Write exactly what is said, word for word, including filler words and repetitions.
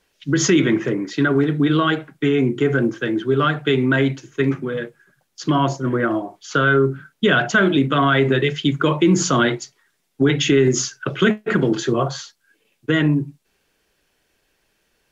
receiving things. You know, we, we like being given things. We like being made to think we're smarter than we are. So, yeah, I totally buy that if you've got insight which is applicable to us, then